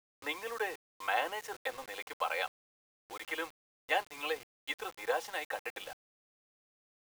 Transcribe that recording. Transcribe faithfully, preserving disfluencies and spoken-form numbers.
നിങ്ങളുടെ മാനേജർ എന്ന നിലയ്ക്ക് പറയാം, ഒരിക്കലും ഞാൻ നിങ്ങളെ ഇത്ര നിരാശനായി കണ്ടിട്ടില്ല.